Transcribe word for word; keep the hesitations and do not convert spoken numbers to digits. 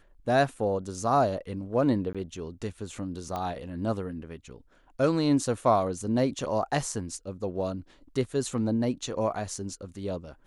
Therefore, desire in one individual differs from desire in another individual, only insofar as the nature or essence of the one differs from the nature or essence of the other.